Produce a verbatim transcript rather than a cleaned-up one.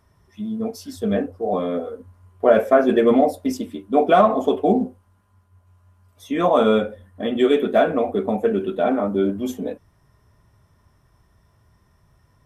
puis donc six semaines pour, euh, pour la phase de développement spécifique. Donc là, on se retrouve sur euh, une durée totale, donc quand on fait le total, hein, de douze semaines.